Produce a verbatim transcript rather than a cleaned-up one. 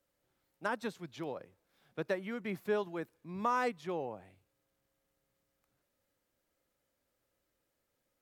Not just with joy, but that you would be filled with my joy.